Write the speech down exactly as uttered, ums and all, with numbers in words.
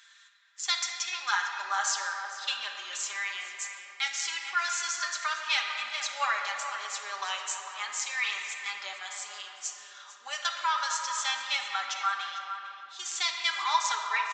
sent to Tiglath-Pileser, king of the Assyrians, and sued for assistance from him in his war against the Israelites and Syrians and Damascenes, with a promise to send him much money. He sent him also great